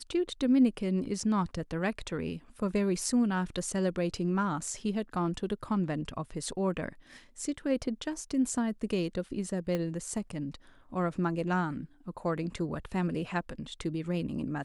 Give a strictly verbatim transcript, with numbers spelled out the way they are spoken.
Astute Dominican is not at the rectory, for very soon after celebrating Mass he had gone to the convent of his order, situated just inside the gate of Isabel the Second, or of Magellan, according to what family happened to be reigning in Madrid.